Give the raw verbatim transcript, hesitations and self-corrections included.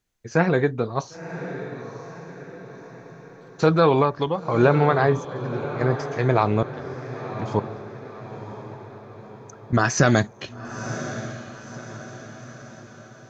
سهله جدا اصلا. تصدق والله اطلبها، اقول لها ماما انا عايز بيتزا بالجبنه تتعمل على النار كده في الفرن مع سمك.